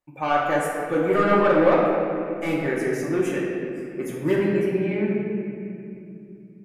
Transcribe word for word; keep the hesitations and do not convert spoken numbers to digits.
podcast, but you don't know where to look? Anchor is your solution. It's really easy to use.